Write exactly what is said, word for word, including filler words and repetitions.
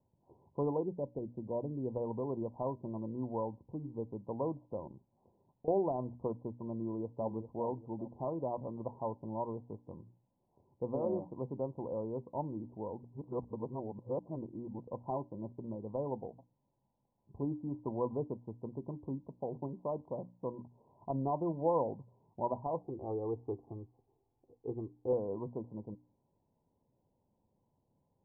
For the latest updates regarding the availability of housing on the new worlds, please visit the Lodestone. All lands purchased on the newly established worlds will be carried out under the housing lottery system. The various yeah. residential areas on these worlds of housing has been made available. Please use the world visit system to complete the following side quests on another world while the housing area restrictions isn't uh, restriction is